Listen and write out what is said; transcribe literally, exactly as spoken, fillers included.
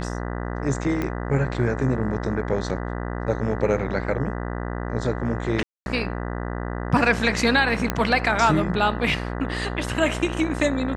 Es que, ¿para qué voy a tener un botón de pausa? O sea, como para relajarme. O sea, como que Sí, para reflexionar, decir, pues la he cagado, en sí. plan, estar aquí quince minutos.